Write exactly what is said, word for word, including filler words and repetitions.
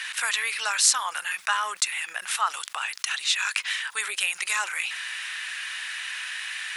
Frederic Larsan and I bowed to him, and followed by Daddy Jacques, we regained the gallery.